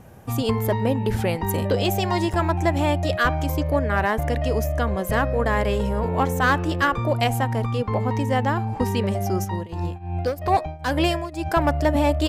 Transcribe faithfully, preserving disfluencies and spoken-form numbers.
इसी इन सब में डिफरेंस है। तो इस इमोजी का मतलब है कि आप किसी को नाराज करके उसका मजाक उड़ा रहे हो और साथ ही आपको ऐसा करके बहुत ही ज्यादा खुशी महसूस हो रही है। दोस्तों अगले इमोजी का मतलब है कि